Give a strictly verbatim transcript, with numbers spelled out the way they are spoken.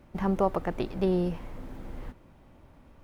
ทำตัวปกติดี